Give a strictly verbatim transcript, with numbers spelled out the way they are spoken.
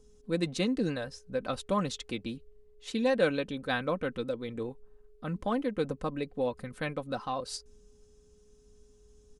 With a gentleness that astonished Kitty, she led her little granddaughter to the window and pointed to the public walk in front of the house.